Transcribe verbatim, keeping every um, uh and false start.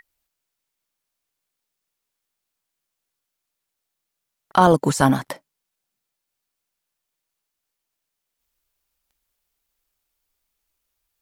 Alkusanat.